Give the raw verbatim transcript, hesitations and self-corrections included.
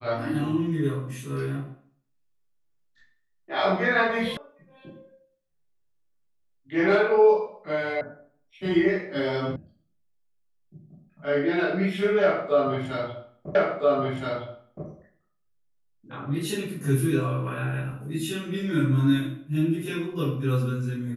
Ha. Aynen onun gibi yapmışlar ya. Ya genelde genelde o e, şeyi e, e, genel Witcher'da yaptılar mesela. Yaptılar mesela. Ya Witcher'ınki kötüydü abi bayağı ya. Witcher'ın bilmiyorum hani Henry Cavill da biraz benzemiyor